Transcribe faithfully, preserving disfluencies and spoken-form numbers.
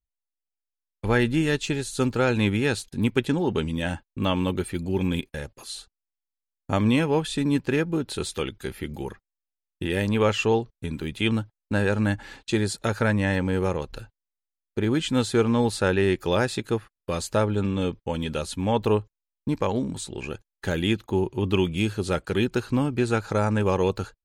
Войди я через центральный въезд, не потянуло бы меня на многофигурный эпос. А мне вовсе не требуется столько фигур. Я не вошел интуитивно, наверное, через охраняемые ворота. Привычно свернул с аллеи классиков, поставленную по недосмотру, не по умыслу же, калитку в других закрытых, но без охраны воротах